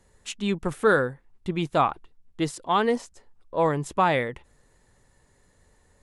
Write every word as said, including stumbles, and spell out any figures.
Do you prefer to be thought dishonest or inspired?